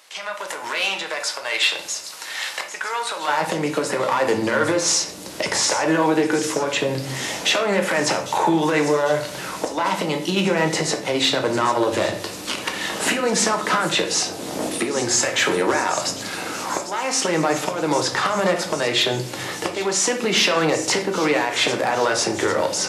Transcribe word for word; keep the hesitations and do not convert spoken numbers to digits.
Came up with a range of explanations. The girls were laughing because they were either nervous, excited over their good fortune, showing their friends how cool they were, or laughing in eager anticipation of a novel event, feeling self-conscious, feeling sexually aroused, or lastly, and by far the most common explanation, that they were simply showing a typical reaction of adolescent girls,